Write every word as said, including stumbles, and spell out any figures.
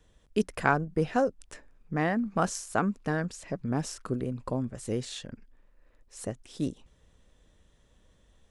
It can't be helped. Men must sometimes have masculine conversation, said he.